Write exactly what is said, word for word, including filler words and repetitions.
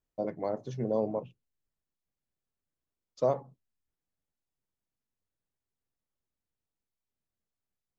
أنك ما عرفتش من أول مرة. صح؟